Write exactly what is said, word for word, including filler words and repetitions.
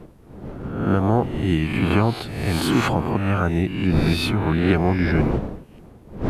Maman est étudiante, elle souffre en première année d'une blessure au ligament du genou.